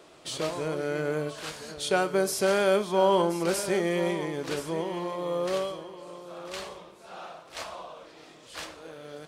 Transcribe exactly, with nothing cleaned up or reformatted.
شده شب سوم رسیده بود